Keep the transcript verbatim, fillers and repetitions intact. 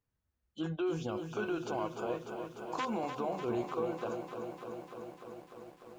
Il devient peu de temps après commandant de l'école d'artillerie.